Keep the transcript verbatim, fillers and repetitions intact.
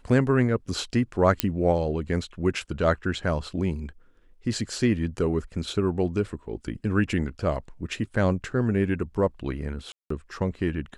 Clambering up the steep rocky wall against which the doctor's house leaned, he succeeded, though with considerable difficulty, in reaching the top, which he found terminated abruptly in a sort of truncated